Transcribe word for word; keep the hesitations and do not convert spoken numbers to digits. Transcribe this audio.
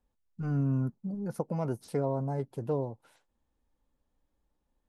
うん、そこまで違わないけど、